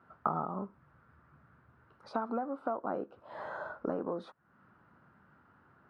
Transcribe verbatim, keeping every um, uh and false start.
Um, so I've never felt like labels